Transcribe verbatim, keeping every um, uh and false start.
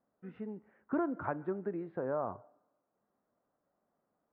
주신 그런 간증들이 있어야